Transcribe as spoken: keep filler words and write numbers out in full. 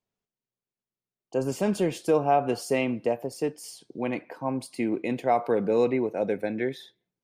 Does the sensor still have the same deficits when it comes to interoperability with other vendors?